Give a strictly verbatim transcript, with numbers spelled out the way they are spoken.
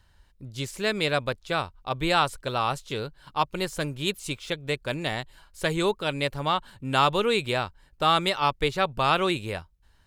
जिसलै मेरा बच्चा अभ्यास क्लासा च अपने संगीत शिक्षक दे कन्नै सैह्‌योग करने थमां नाबर होई गेआ तां में आपे शा बाह्‌र होई गेआ।